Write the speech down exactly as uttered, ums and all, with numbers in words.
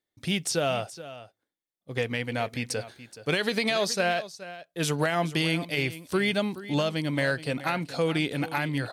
pizza. pizza. Okay, maybe okay, not maybe pizza, not pizza, but everything, but else, everything that else that is around is being around a freedom-loving American. American. I'm Cody, I'm Cody, and I'm your